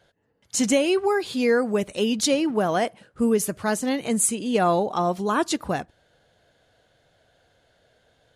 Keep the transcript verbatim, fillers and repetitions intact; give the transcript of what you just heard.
Today, we're here with A J Willett, who is the president and C E O of Logiequip.